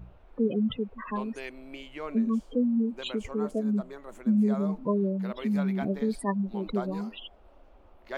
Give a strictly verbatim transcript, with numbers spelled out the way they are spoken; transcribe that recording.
donde millones de personas tienen también referenciado que la provincia de Alicante es montaña.